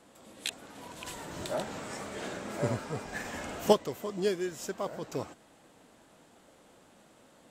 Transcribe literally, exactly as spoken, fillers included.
Hein? Foto, foto, nie, c'est pas photo.